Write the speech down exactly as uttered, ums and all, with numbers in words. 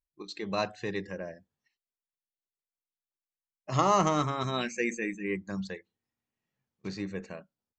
उसके बाद फिर इधर आया। हाँ हाँ हाँ हाँ, सही सही सही, एकदम सही। उसी पे था।